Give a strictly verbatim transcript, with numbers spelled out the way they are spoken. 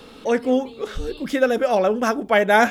โอ้ยกูกูคิดอะไรไม่ออกแล้วมึงพากูไปนะ